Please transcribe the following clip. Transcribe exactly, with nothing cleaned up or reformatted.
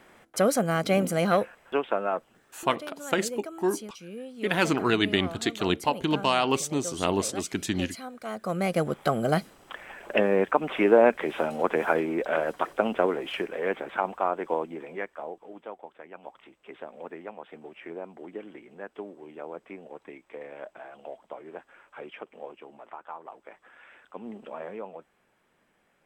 早晨啊 James 你好。早晨啊。Facebook group. It hasn't really been particularly popular by our listeners as our listeners continue to 參加一個咩嘅活動嘅咧？誒、呃，今次咧，其實我哋係誒特登走嚟雪梨咧，就係、是、參加呢個二零一九澳洲國際音樂節。其實我哋音樂事務處咧，每一年咧都會有一啲我哋嘅誒樂隊咧係出外做文化交流嘅。咁誒，因為我